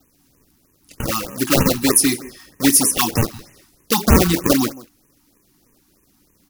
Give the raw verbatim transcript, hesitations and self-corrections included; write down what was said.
vykládat věci, věci z auta. Totálně promoť.